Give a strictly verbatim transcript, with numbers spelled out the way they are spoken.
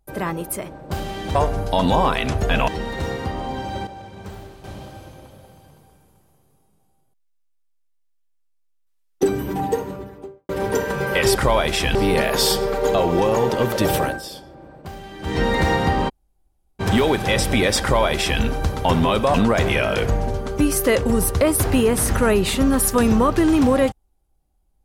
Stranice. Online and on. S Croatian B S, a world of difference. You're with S B S Croatian on mobile radio. Vi ste uz S B S Croatian na svojim mobilnim uređajima.